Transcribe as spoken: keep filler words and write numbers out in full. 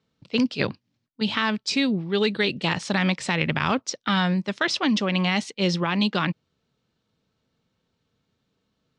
Thank you. We have two really great guests that I'm excited about. Um, the first one joining us is Rodney Gontier.